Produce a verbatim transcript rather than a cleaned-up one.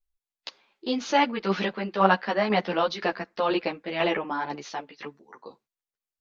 In seguito frequentò l'Accademia teologica cattolica imperiale romana di San Pietroburgo.